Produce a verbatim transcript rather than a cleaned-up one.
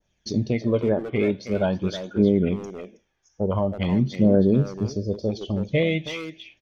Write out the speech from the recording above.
and take a look at that page that I just created for the home page. There it is. This is a test home page.